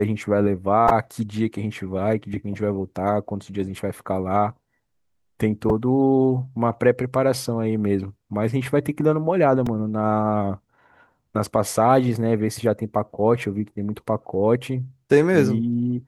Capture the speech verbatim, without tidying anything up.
a gente vai levar, que dia que a gente vai, que dia que a gente vai voltar, quantos dias a gente vai ficar lá. Tem todo uma pré-preparação aí mesmo. Mas a gente vai ter que dar uma olhada, mano, na, nas passagens, né? Ver se já tem pacote. Eu vi que tem muito pacote. Tem mesmo. E